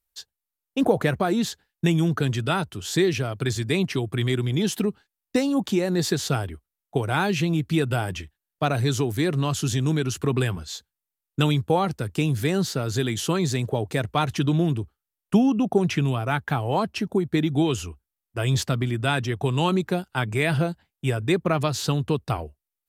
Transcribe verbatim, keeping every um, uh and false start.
Em qualquer país, nenhum candidato, seja a presidente ou primeiro-ministro, tem o que é necessário, coragem e piedade, para resolver nossos inúmeros problemas. Não importa quem vença as eleições em qualquer parte do mundo, tudo continuará caótico e perigoso, da instabilidade econômica à guerra e à depravação total.